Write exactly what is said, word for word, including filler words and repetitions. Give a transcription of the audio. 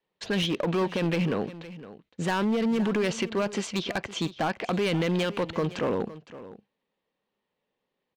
snaží obloukem vyhnout. Záměrně buduje situace svých akcí tak, aby je neměl pod kontrolou.